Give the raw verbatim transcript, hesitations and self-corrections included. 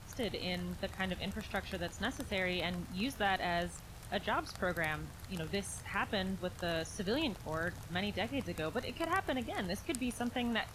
invested in the kind of infrastructure that's necessary and use that as a jobs program. You know, this happened with the civilian corps many decades ago, but it could happen again. This could be something that